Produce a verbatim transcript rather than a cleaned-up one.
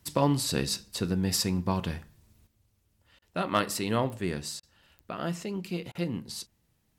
Responses to the missing body. That might seem obvious, but I think it hints